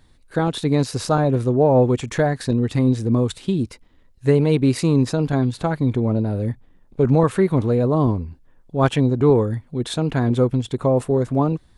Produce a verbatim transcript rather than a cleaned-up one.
Crouched against the side of the wall which attracts and retains the most heat, they may be seen sometimes talking to one another, but more frequently alone, watching the door, which sometimes opens to call forth one